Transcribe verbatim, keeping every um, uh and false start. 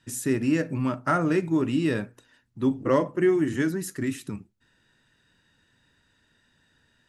seria uma alegoria do próprio Jesus Cristo.